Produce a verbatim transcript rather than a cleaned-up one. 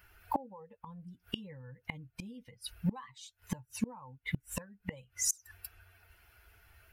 scored on the ear, and Davis rushed the throw to third base.